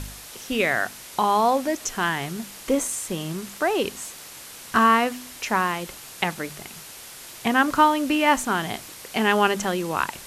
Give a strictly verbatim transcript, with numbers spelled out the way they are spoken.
hear all the time this same phrase. I've tried everything, and I'm calling B S on it, and I want to tell you why.